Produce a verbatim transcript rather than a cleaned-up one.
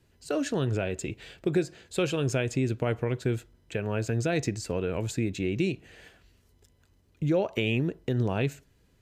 social anxiety, because social anxiety is a byproduct of generalized anxiety disorder, obviously a G A D. Your aim in life